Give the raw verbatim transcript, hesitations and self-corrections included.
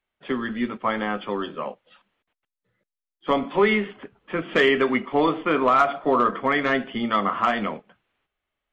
to review the financial results. So I'm pleased to say that we closed the last quarter of twenty nineteen on a high note.